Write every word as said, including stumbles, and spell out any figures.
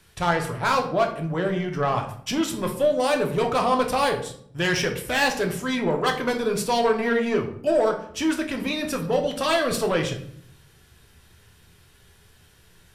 Tires for how, what, and where you drive. Choose from the full line of Yokohama tires. They're shipped fast and free to a recommended installer near you. Or choose the convenience of mobile tire installation.